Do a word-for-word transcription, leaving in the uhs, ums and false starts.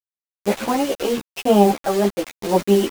The twenty eighteen Olympics will be